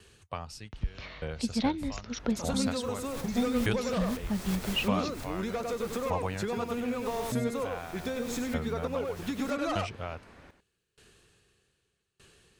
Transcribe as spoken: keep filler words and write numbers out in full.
penser que euh, ça serait le fun. On s'assoit, on va envoyer un film à...